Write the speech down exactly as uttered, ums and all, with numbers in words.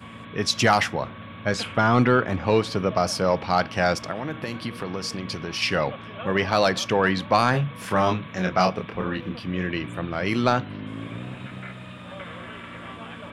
It's Joshua. As founder and host of the Basel podcast, I want to thank you for listening to this show, where we highlight stories by, from, and about the Puerto Rican community from La Isla